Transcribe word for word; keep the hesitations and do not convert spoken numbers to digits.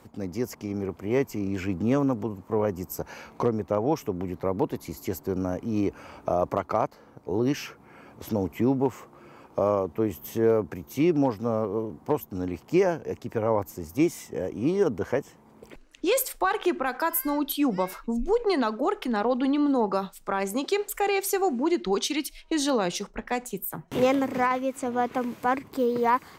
Детские мероприятия ежедневно будут проводиться. Кроме того, что будет работать, естественно, и прокат лыж, сноутюбов. То есть прийти можно просто налегке, экипироваться здесь и отдыхать. Есть в парке прокат сноутюбов. В будни на горке народу немного. В праздники, скорее всего, будет очередь из желающих прокатиться. Мне нравится в этом парке. Я